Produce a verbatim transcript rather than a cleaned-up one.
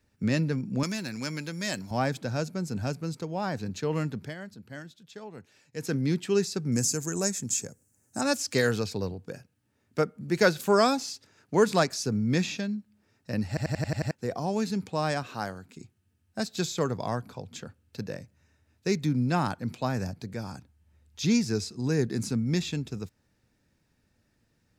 men to women and women to men, wives to husbands and husbands to wives, and children to parents and parents to children. It's a mutually submissive relationship. Now, that scares us a little bit. But because for us, words like submission and they always imply a hierarchy. That's just sort of our culture today. They do not imply that to God. Jesus lived in submission to the